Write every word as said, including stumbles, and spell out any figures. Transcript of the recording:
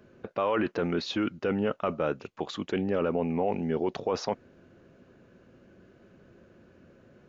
La parole est à Monsieur Damien Abad, pour soutenir l'amendement numéro trois cent.